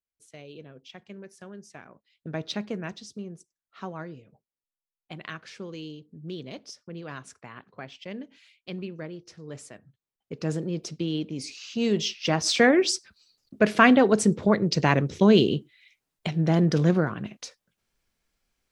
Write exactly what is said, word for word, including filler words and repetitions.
say, you know, check in with so-and-so. And by check in, that just means, how are you? And actually mean it when you ask that question and be ready to listen. It doesn't need to be these huge gestures, but find out what's important to that employee and then deliver on it.